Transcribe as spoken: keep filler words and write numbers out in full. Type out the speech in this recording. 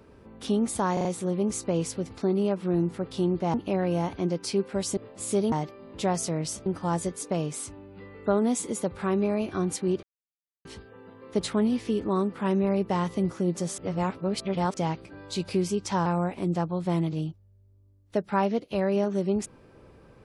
King-size living space with plenty of room for king bed area and a two-person sitting bed, dressers, and closet space. Bonus is the primary ensuite. The twenty feet long primary bath includes a deck, jacuzzi tower and double vanity. The private area living